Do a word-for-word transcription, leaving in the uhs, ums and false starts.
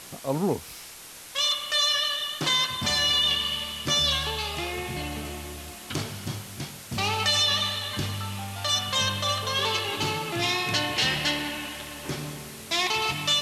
el blues.